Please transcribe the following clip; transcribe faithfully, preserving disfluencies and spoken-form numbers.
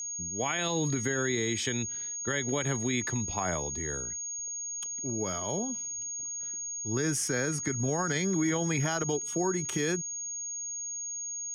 wild variation. Greg, what have we compiled here? Well, Liz says, good morning. We only had about forty kids.